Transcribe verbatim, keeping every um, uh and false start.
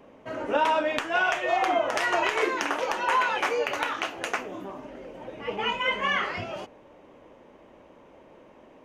Bravi, bravi! Dai, dai, dai!